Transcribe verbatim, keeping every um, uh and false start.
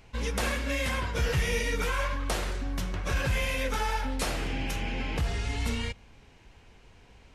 You made me a believer, believer.